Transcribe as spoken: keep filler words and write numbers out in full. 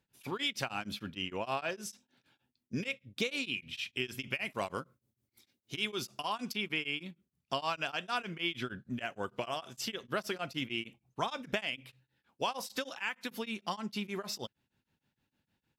three times for D U Is. Nick Gage is the bank robber. He was on T V, on uh, not a major network, but on, t- wrestling on T V, robbed a bank while still actively on T V wrestling.